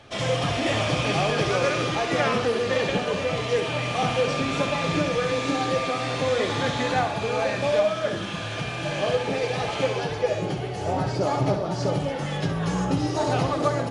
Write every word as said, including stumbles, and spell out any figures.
Okay, that's good, that's good. Awesome, awesome.